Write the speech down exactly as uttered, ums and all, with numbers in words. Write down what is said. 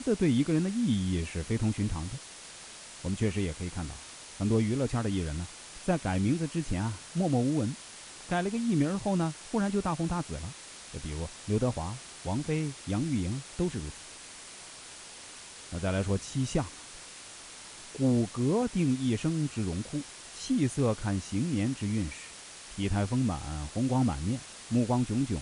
这对一个人的意义是非同寻常的。我们确实也可以看到，很多娱乐圈的艺人呢，在改名字之前啊，默默无闻，改了个艺名后呢，忽然就大红大紫了。就比如刘德华、王菲、杨钰莹都是如此。那再来说七相，骨骼定一生之荣枯，气色看行年之运势，体态丰满，红光满面，目光炯炯，